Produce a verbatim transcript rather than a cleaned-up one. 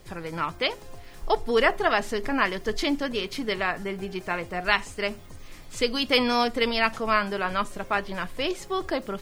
fra le note, oppure attraverso il canale ottocentodieci della, del digitale terrestre. Seguite inoltre, mi raccomando, la nostra pagina Facebook e il profilo